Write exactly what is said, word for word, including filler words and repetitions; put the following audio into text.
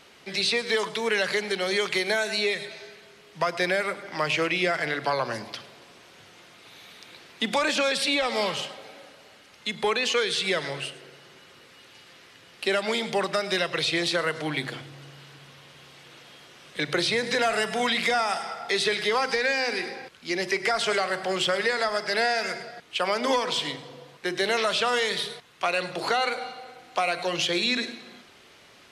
El veintisiete de octubre la gente nos dijo que nadie va a tener mayoría en el Parlamento. Y por eso decíamos, y por eso decíamos que era muy importante la presidencia de la República. El presidente de la República es el que va a tener, y en este caso la responsabilidad la va a tener Yamandu Orsi, de tener las llaves para empujar, para conseguir